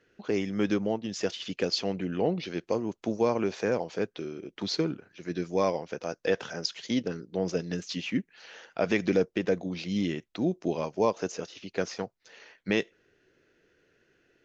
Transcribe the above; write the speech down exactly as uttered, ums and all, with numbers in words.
et il me demande une certification d'une langue, je vais pas le- pouvoir le faire en fait euh, tout seul. Je vais devoir en fait être inscrit dans, dans un institut avec de la pédagogie et tout pour avoir cette certification. Mais